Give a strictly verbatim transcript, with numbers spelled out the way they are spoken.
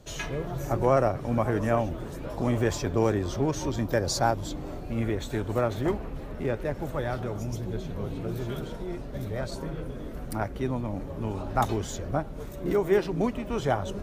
Agora, uma reunião com investidores russos interessados em investir no Brasil e até acompanhado de alguns investidores brasileiros que investem aqui no, no, na Rússia, né? E eu vejo muito entusiasmo.